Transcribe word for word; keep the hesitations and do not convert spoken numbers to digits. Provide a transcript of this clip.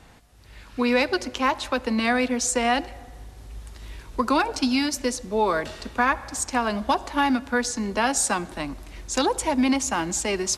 Were you able to catch what the narrator said? We're going to use this board to practice telling what time a person does something. So let's have Minasan say this